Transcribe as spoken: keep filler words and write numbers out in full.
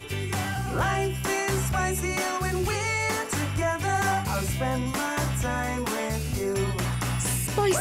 Life is spicier when we're together. I'll spend my time with you. Spicy.